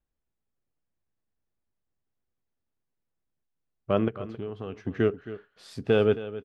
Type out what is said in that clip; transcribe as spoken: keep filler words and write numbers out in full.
Ben de katılıyorum sana çünkü site evet